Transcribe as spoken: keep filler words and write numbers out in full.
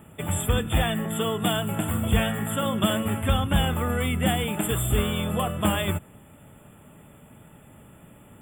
For gentlemen, gentlemen come every day to see what my